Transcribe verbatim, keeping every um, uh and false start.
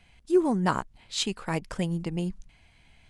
"You will not," she cried, clinging to me.